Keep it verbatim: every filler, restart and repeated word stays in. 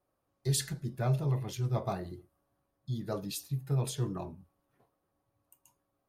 És capital de la regió de Bai i del districte del seu nom.